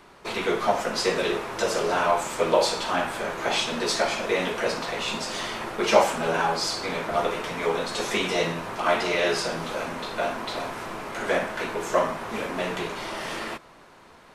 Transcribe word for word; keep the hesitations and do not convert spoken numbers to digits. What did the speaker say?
Pretty good conference in that it does allow for lots of time for question and discussion at the end of presentations, which often allows, you know, other people in the audience to feed in ideas and, and, and uh, prevent people from, you know, maybe